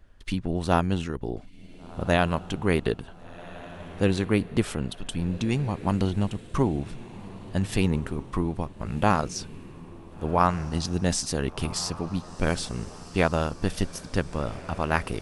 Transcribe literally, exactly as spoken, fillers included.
Peoples are miserable, but they are not degraded. There is a great difference between doing what one does not approve and feigning to approve what one does. The one is the necessary case of a weak person, the other befits the temper of a lackey.